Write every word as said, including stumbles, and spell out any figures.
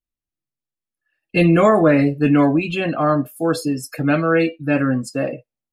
In Norway, the Norwegian Armed Forces commemorate Veterans Day.